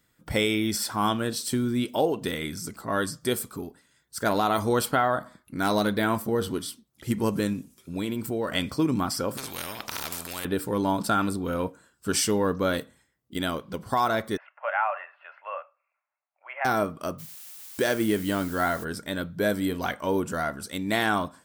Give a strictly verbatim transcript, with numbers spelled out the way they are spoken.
pays homage to the old days. The car is difficult. It's got a lot of horsepower, not a lot of downforce, which people have been waiting for, including myself as well. I've wanted it for a long time as well, for sure. But, you know, the product is put out is just, look, we have a bevy of young drivers and a bevy of like old drivers. And now